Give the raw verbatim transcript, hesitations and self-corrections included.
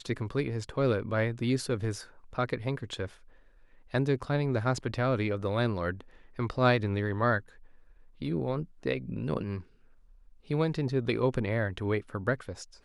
to complete his toilet by the use of his pocket handkerchief, and declining the hospitality of the landlord implied in the remark, "You won't take nothing," he went into the open air to wait for breakfast.